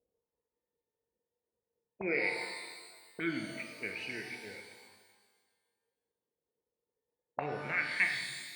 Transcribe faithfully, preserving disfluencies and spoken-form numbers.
对，嗯，是是是。哦，那太